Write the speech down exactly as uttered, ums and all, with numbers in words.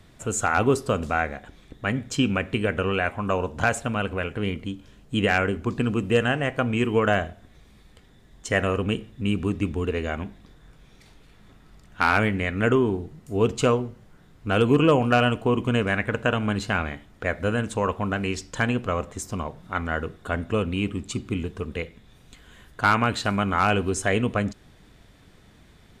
అసలు సాగొస్తోంది బాగా. మంచి మట్టి గడ్డలు లేకుండా వృద్ధాశ్రమాలకు వెళ్ళటం ఏంటి? ఇది ఆవిడకి పుట్టిన బుద్ధేనా, లేక మీరు కూడా చెనవరమి నీ బుద్ధి బూడిదగాను? ఆవిడ ఎన్నడూ ఓర్చావు? నలుగురిలో ఉండాలని కోరుకునే వెనకడతరం మనిషి ఆమె. పెద్దదని చూడకుండా నీ ఇష్టానికి ప్రవర్తిస్తున్నావు అన్నాడు కంట్లో నీరు చిప్పిల్లుతుంటే. కామాక్షమ్మ నాలుగు సైను పంచి